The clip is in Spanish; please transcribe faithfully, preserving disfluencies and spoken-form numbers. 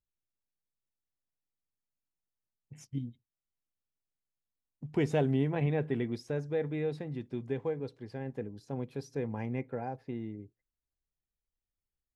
Sí, pues al mí, imagínate, le gusta es ver videos en YouTube de juegos, precisamente, le gusta mucho este Minecraft y